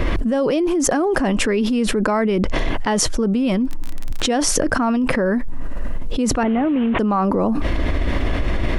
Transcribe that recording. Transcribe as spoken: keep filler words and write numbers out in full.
Though in his own country he is regarded as plebeian, just a common cur, he is by no means a mongrel.